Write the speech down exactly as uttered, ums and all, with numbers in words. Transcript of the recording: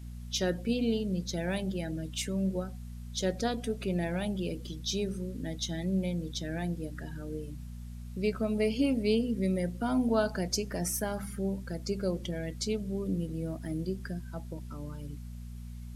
cha pili ni cha rangi ya machungwa, cha tatu kina rangi ya kijivu na cha nne ni cha rangi ya kahawia. Vikombe hivi vimepangwa katika safu katika utaratibu nilioandika hapo awali.